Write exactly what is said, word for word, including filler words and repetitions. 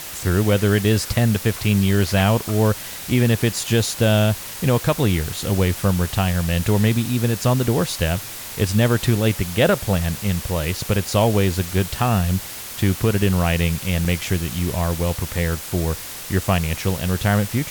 through, whether it is ten to fifteen years out, or even if it's just uh, you know a couple of years away from retirement, or maybe even it's on the doorstep. It's never too late to get a plan in place, but it's always a good time to put it in writing and make sure that you are well prepared for your financial and retirement future.